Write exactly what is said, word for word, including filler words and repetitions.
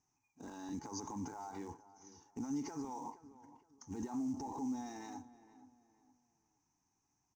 eh, in caso contrario. In ogni caso vediamo un po' come